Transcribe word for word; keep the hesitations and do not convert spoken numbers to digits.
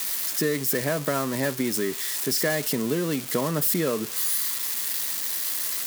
Diggs, they have Brown, they have Beasley. This guy can literally go on the field